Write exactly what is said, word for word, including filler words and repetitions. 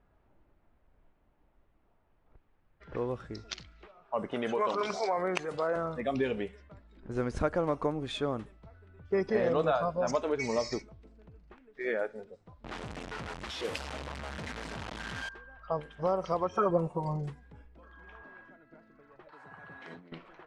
טוב אחי. בקימי בוטום. זה גם דרבי. זה משחק על מקום ראשון. כן, כן. לא יודע, זה הבוטום מול לפטופ. תראי, היה תמיד. חבל, חבל שלא במקום.